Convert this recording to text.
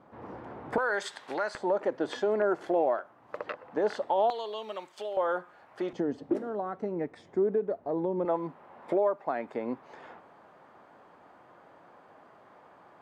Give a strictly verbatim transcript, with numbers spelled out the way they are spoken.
First, let's look at the Sooner floor. This all-aluminum floor features interlocking extruded aluminum floor planking